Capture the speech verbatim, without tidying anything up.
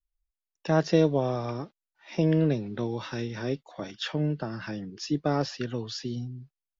家姐話興寧路係喺葵涌但係唔知巴士路線